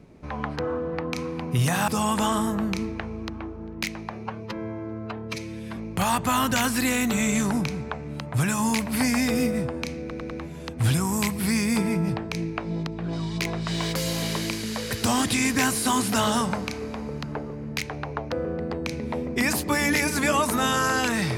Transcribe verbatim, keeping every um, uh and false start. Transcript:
Я по подозрению в любви, в любви. Кто тебя создал из пыли звездной?